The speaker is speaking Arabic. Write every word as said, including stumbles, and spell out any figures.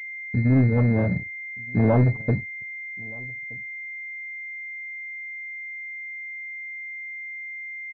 اديني يلا اللي قلبك يحب.